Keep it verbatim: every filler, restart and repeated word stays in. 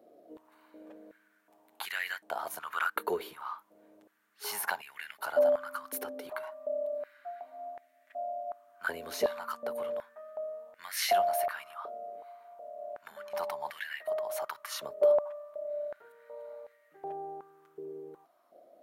嫌いだったはずのブラックコーヒーは静かに俺の体の中を伝っていく。何も知らなかった頃の真っ白な世界にはもう二度と戻れないことを悟ってしまった。